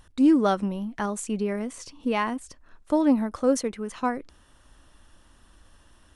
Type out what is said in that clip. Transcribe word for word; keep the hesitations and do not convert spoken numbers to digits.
"Do you love me, Elsie dearest?" he asked, folding her closer to his heart.